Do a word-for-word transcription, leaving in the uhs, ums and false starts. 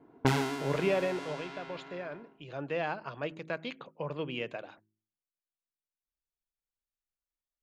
Urriaren hogeita bostean, igandea hamaiketatik ordu bietara.